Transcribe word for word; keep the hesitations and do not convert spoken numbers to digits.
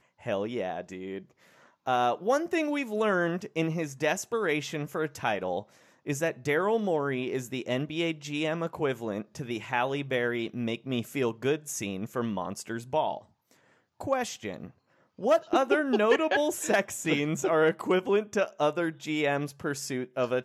Hell yeah, dude. Uh, one thing we've learned in his desperation for a title is that Daryl Morey is the N B A G M equivalent to the Halle Berry Make Me Feel Good scene from Monsters Ball. Question. What other notable sex scenes are equivalent to other G M's pursuit of a